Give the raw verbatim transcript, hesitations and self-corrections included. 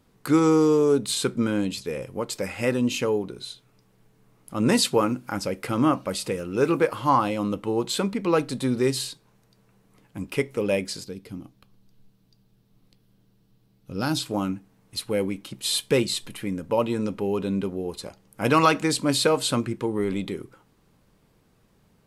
Good submerge there. Watch the head and shoulders. On this one, as I come up, I stay a little bit high on the board. Some people like to do this and kick the legs as they come up. The last one is where we keep space between the body and the board underwater. I don't like this myself. Some people really do.